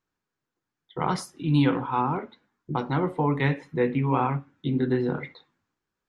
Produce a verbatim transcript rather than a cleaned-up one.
Trust in your heart, but never forget that you are in the desert.